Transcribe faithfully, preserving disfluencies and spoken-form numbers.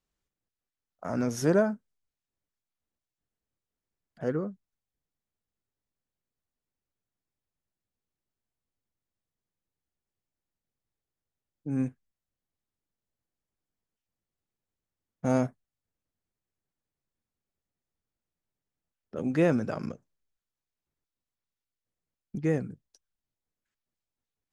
انزلها. حلوة. امم. ها. طب جامد عم. جامد.